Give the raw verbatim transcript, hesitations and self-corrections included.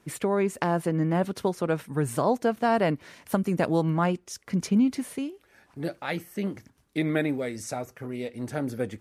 stories as an inevitable sort of result of that and something that we might continue to see? No, I think in many ways South Korea, in terms of education,